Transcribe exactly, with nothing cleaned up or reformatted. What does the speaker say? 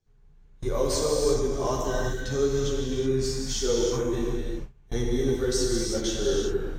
He also was an author, television news show pundit, and university lecturer.